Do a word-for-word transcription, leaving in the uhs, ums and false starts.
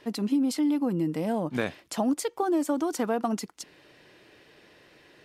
좀 힘이 실리고 있는데요. 네. 정치권에서도 재발 방지